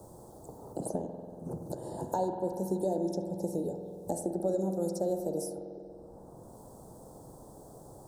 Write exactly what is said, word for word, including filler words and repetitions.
Está bien. Hay puestecillos, hay muchos puestecillos, así que podemos aprovechar y hacer eso.